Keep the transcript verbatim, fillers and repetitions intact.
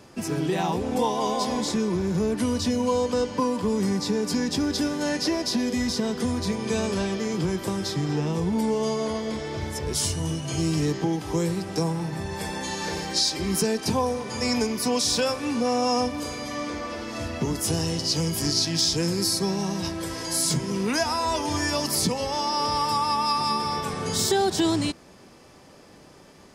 怎料我只是为何如今我们不顾一切，最初真爱坚持地下苦尽甘来，你会放弃了我。再说你也不会懂，心再痛你能做什么？不再将自己深锁，塑料有错，守住你。